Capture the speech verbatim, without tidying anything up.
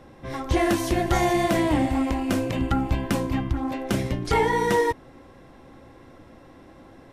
Just your name.